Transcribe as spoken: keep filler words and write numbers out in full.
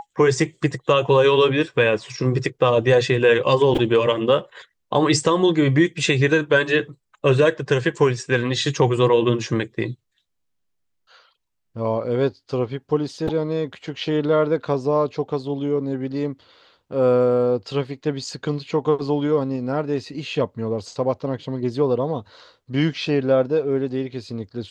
Polislik bir tık daha kolay olabilir veya suçun bir tık daha diğer şeylere az olduğu bir oranda. Ama İstanbul gibi büyük bir şehirde bence özellikle trafik polislerinin işi çok zor olduğunu düşünmekteyim. Ya evet, trafik polisleri hani küçük şehirlerde kaza çok az oluyor, ne bileyim, eee, trafikte bir sıkıntı çok az oluyor, hani neredeyse iş yapmıyorlar, sabahtan akşama geziyorlar ama büyük şehirlerde öyle değil kesinlikle.